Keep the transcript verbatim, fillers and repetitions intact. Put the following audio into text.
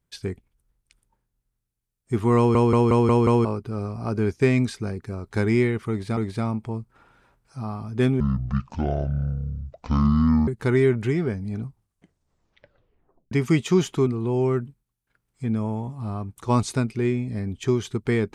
If we're about uh, other things like uh, career, for example, uh, then we become career, career driven, you know. If we choose to the Lord, you know, um, constantly and choose to pay attention